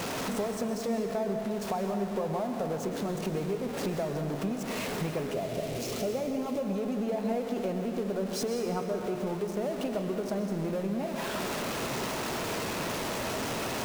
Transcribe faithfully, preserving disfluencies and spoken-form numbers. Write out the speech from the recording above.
First semester में लिखा है rupees five hundred per month, अगर सिक्स मंथ्स की देंगे तो थ्री थाउजेंड रुपीज़ निकल के आता है। और गाइस यहाँ पर ये भी दिया है कि एनवी की तरफ से यहाँ पर एक नोटिस है कि कंप्यूटर साइंस इंजीनियरिंग में